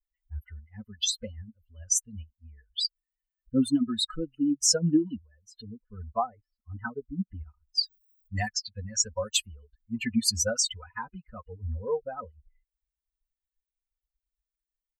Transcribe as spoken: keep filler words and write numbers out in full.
after an average span of less than eight years. Those numbers could lead some newlyweds to look for advice on how to beat the odds. Next, Vanessa Barchfield introduces us to a happy couple in Oro Valley